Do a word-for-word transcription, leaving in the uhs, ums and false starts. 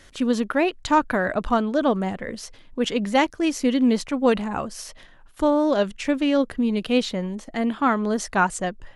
She was a great talker upon little matters, which exactly suited Mister Woodhouse, full of trivial communications and harmless gossip.